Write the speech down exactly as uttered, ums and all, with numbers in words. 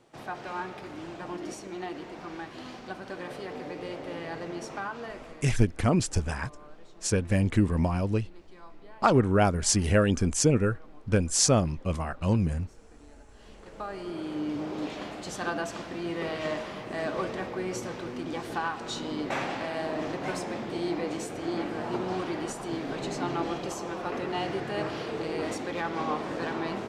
Fatto anche da moltissimi inediti, come la fotografia che vedete alle mie spalle. If it comes to that, said Vancouver mildly, I would rather see Harrington Senator than some of our own men. E poi ci sarà da scoprire, eh, oltre a questo, tutti gli affacci, eh, le prospettive di Steve, i muri di Steve. Ci sono moltissime foto inedite e speriamo veramente